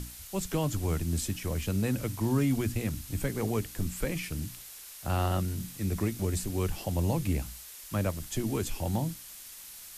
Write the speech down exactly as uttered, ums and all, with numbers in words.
what's God's word in this situation, and then agree with him. In fact, the word confession, um, in the Greek word, is the word homologia, made up of two words, homo,